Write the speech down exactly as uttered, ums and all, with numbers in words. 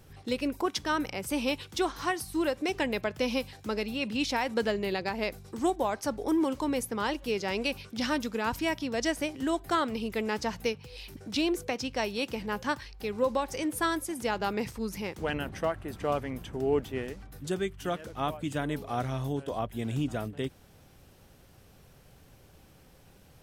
लेकिन कुछ काम ऐसे हैं जो हर सूरत में करने पड़ते हैं, मगर ये भी शायद बदलने लगा है। रोबोट्स अब उन मुल्कों में इस्तेमाल किए जाएंगे जहां जुग्राफिया की वजह से लोग काम नहीं करना चाहते। जेम्स पेटी का ये कहना था कि रोबोट्स इंसान से ज्यादा महफूज हैं। जब एक ट्रक आपकी जानिब आ रहा हो तो आप ये नहीं जानते